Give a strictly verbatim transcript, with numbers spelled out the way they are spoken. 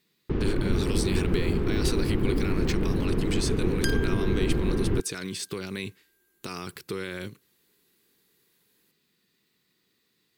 hrozně hrběj a já se taky kolikrát načapám, ale tím, že si ten monitor dávám vejš podle to speciální stojany, tak to je